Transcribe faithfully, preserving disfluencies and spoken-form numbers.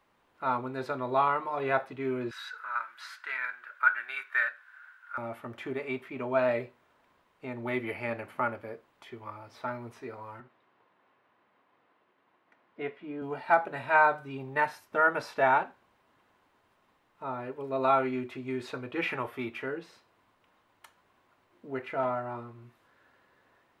Uh, when there's an alarm, all you have to do is um, stand underneath it uh, from two to eight feet away and wave your hand in front of it to uh, silence the alarm. If you happen to have the Nest thermostat, uh, it will allow you to use some additional features, which are um,